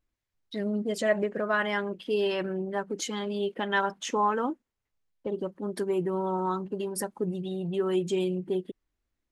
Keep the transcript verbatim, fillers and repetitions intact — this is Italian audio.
Cioè, mi piacerebbe provare anche mh, la cucina di Cannavacciuolo, perché appunto vedo anche lì un sacco di video e gente che